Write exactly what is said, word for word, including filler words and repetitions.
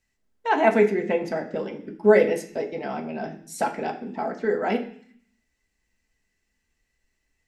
Now, halfway through, things aren't feeling the greatest, but, you know, I'm gonna suck it up and power through, right?